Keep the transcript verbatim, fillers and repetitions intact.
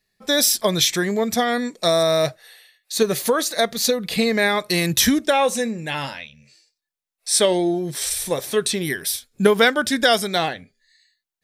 this on the stream one time. Uh, so the first episode came out in two thousand nine. So thirteen years. November two thousand nine.